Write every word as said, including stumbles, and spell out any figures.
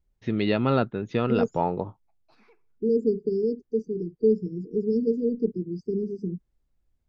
Si me llama la atención, la Los, pongo. los efectos y las cosas. Es necesario que te gusten esos efectos.